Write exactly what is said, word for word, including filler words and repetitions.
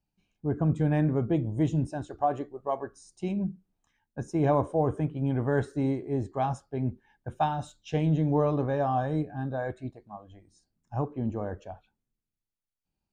We've come to an end of a big vision sensor project with Robert's team. Let's see how a forward-thinking university is grasping the fast-changing world of A I and IoT technologies. I hope you enjoy our chat.